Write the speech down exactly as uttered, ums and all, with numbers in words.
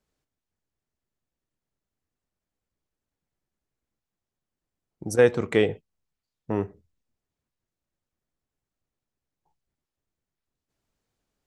زي تركيا. مم.